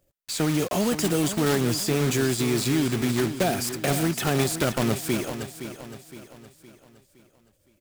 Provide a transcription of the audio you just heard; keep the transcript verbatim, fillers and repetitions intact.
So you owe it to those wearing the same jersey as you to be your best every time you step on the field.